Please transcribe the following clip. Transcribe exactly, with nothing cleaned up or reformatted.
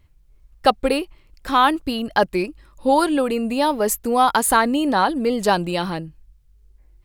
ਕੱਪੜੇ, ਖਾਣ ਪੀਣ ਅਤੇ ਹੋਰ ਲੋੜੀਂਦੀਆਂ ਵਸਤੂਆਂ ਆਸਾਨੀ ਨਾਲ ਮਿਲ ਜਾਂਦੀਆਂ ਹਨ।